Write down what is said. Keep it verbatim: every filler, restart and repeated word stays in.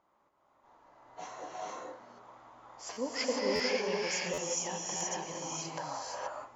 слушать лучшее восьмидесятых девяностых